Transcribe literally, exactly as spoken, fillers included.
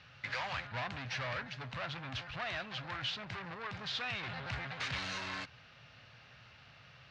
Going. Romney charged the president's plans were simply more of the same.